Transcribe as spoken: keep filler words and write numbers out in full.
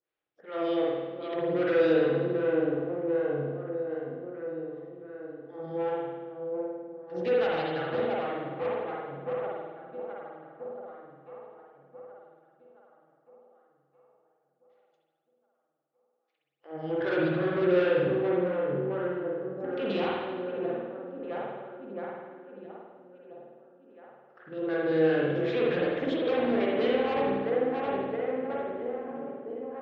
그럼 이 동물은 어 무게가 많이 나갑니까? 어 그럼 이 동물은 코끼리야? 그러면은 주식 주식형인데